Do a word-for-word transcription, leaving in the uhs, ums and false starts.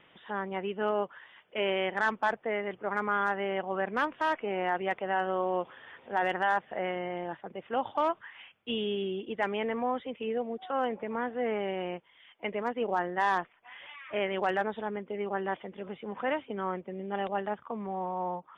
se ha añadido eh, gran parte del programa de gobernanza, que había quedado, la verdad, eh, bastante flojo, y, y también hemos incidido mucho en temas de, en temas de igualdad, eh, de igualdad no solamente de igualdad entre hombres y mujeres, sino entendiendo la igualdad como